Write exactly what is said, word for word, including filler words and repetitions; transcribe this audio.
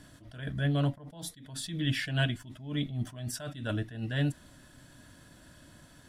Inoltre vengono proposti possibili scenari futuri influenzati dalle tendenze